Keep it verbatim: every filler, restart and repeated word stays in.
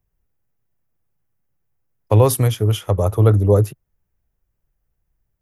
خلاص ماشي يا باشا، هبعتهولك دلوقتي.